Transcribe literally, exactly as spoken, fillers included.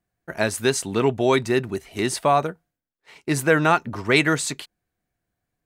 as this little boy did with his father? Is there not greater security